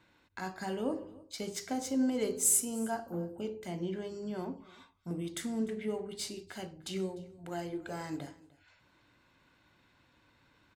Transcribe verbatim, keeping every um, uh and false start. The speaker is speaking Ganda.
Akalo kye kika ky'emmere ekisinga okwettanirwa ennyo mu bitundu by'obukiikaddyo bwa Uganda.